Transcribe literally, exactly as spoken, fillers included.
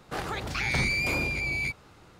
Quick!